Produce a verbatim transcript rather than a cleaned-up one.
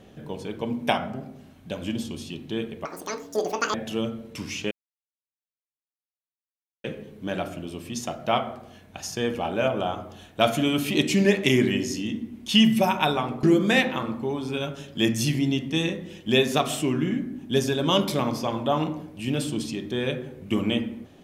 est considéré comme tabou dans une société et par conséquent qui ne devrait pas être touché. Mais la philosophie s'attaque à ces valeurs-là. La philosophie est une hérésie qui va à l'encontre, remet en cause les divinités, les absolus, les éléments transcendants d'une société donnée.